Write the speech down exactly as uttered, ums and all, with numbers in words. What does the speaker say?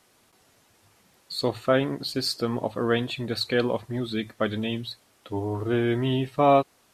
Solfaing system of arranging the scale of music by the names "do, re, mi, fa".